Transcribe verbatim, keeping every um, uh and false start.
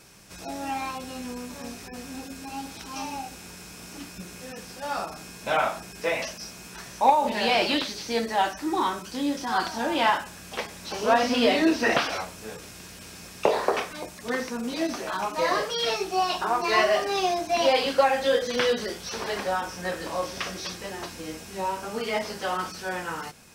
Now, dance. Oh, yeah, you should see him dance. Come on, do your dance. Hurry up. Right here. Music. Where's the music? I'll get no it. music. I'll no get it. Music. Yeah, you got to do it to music. She's been dancing everything. Oh, since she's been out here. Yeah. And we had to dance for an eye.